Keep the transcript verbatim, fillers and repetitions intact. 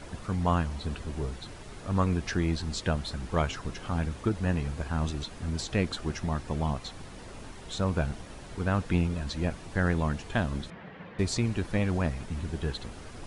and for miles into the woods, among the trees and stumps and brush which hide a good many of the houses and the stakes which mark the lots, so that, without being as yet very large towns, they seem to fade away into the distance.